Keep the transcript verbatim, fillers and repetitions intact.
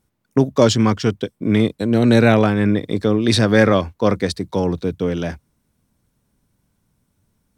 lukukausimaksut, niin ne on eräänlainen lisävero korkeasti koulutetuille